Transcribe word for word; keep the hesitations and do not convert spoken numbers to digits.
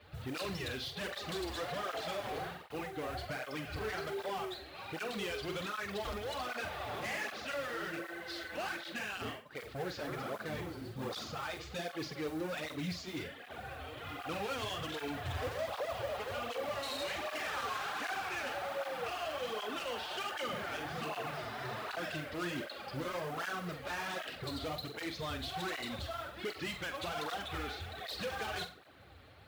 Quinones steps through reverse. Point guards battling, three on the clock. Quinones with a nine one one. Answered! Splashdown! Okay, four seconds, okay. A little sidestep just to get a little angle. You see it. Noel on the move. Around the world. Wait down! Count it! Oh, a little sugar and sauce. Arcing three. Little around the back. Comes off the baseline screen. Good defense by the Raptors. Still got it.